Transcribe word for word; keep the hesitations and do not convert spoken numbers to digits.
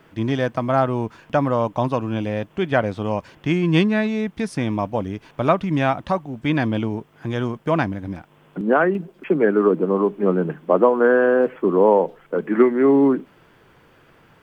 ဒီနေ့လဲသမ္မတတို့တပ်မတော်ခေါင်းဆောင်တို့နဲ့လည်းတွေ့ကြတယ်ဆိုတော့ဒီငြိမ်းချမ်းရေးဖြစ်စဉ်မှာပေါ့လေဘယ်လောက်ထိများအထောက်အကူပေးနိုင်မယ်လို့အငယ်တို့ပြောနိုင်မလဲခင်ဗျအများကြီးဖြစ်မယ်လို့တော့ကျွန်တော်တို့ပြောနေတယ်ဘာကြောင့်လဲဆိုတော့ဒီလိုမျိုး